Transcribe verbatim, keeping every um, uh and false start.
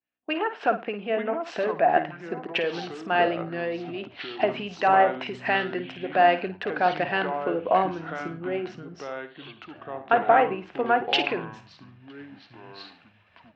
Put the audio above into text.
"We have something here not so bad," said the German, smiling knowingly, as he dived his hand into the bag and took out a handful of almonds and raisins. "I buy these for my chickens."